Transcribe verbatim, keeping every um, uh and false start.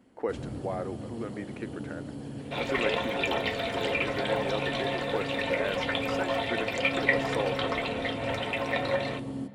questions wide open. Who's going to be the kick returner? I feel like people, is there any other bigger questions to ask in the section? Pretty, pretty much solved.